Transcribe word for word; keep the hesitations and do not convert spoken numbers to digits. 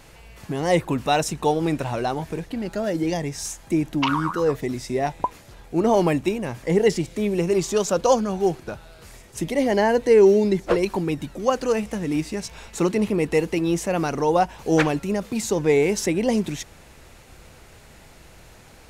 Me van a disculpar si como mientras hablamos, pero es que me acaba de llegar este tubito de felicidad. Una Ovaltina, es irresistible, es deliciosa, a todos nos gusta. Si quieres ganarte un display con veinticuatro de estas delicias, solo tienes que meterte en Instagram arroba ovaltina piso be, seguir las instrucciones.